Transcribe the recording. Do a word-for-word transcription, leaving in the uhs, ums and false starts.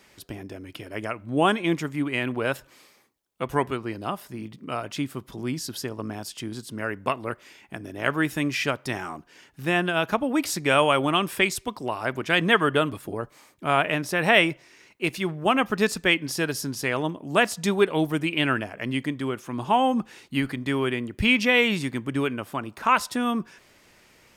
This pandemic hit. I got one interview in with, appropriately enough, the uh, chief of police of Salem, Massachusetts, Mary Butler, and then everything shut down. Then a couple weeks ago, I went on Facebook Live, which I'd never done before, uh, and said, hey, if you want to participate in Citizen Salem, let's do it over the internet. And you can do it from home, you can do it in your P Js, you can do it in a funny costume.